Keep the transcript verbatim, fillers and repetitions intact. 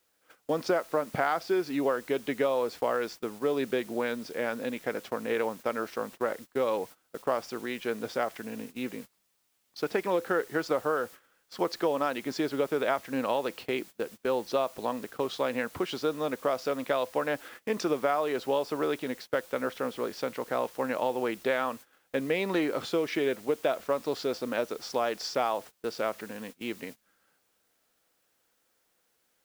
Once that front passes, you are good to go as far as the really big winds and any kind of tornado and thunderstorm threat go across the region this afternoon and evening. So taking a look here, here's the H R. So what's going on? You can see as we go through the afternoon, all the cape that builds up along the coastline here and pushes inland across Southern California into the valley as well. So really can expect thunderstorms really Central California all the way down, and mainly associated with that frontal system as it slides south this afternoon and evening.